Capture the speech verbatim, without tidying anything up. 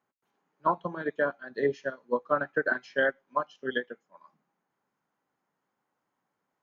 North America and Asia were connected and shared much related fauna.